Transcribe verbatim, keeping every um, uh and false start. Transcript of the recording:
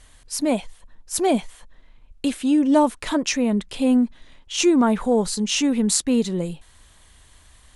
Smith, Smith, if you love country and king, shoe my horse and shoe him speedily.